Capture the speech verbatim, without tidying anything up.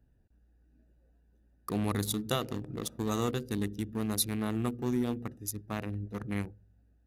Como resultado, los jugadores del equipo nacional no podían participar en el torneo.